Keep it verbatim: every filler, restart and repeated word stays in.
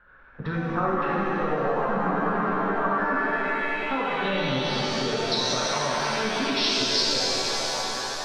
To encourage him to go on. How can you